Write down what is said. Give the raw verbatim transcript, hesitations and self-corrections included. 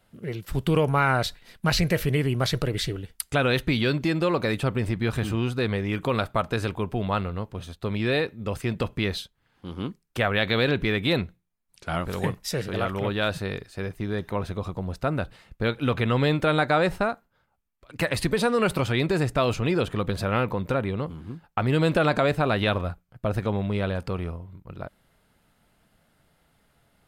el futuro más, más indefinido y más imprevisible. Claro, Espi, yo entiendo lo que ha dicho al principio Jesús de medir con las partes del cuerpo humano, ¿no? Pues esto mide doscientos pies, uh-huh. que habría que ver el pie de quién. Claro. Pero bueno, sí, eso ya claro. luego ya se, se decide cuál se coge como estándar. Pero lo que no me entra en la cabeza... Que estoy pensando en nuestros oyentes de Estados Unidos, que lo pensarán al contrario, ¿no? Uh-huh. A mí no me entra en la cabeza la yarda. Me parece como muy aleatorio. La...